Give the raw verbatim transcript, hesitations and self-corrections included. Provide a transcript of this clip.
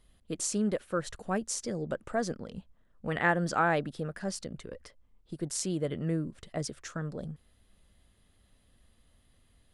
It seemed at first quite still, but presently, when Adam's eye became accustomed to it, he could see that it moved as if trembling.